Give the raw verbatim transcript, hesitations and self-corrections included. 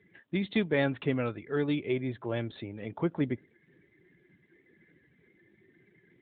These two bands came out of the early eighties glam scene and quickly became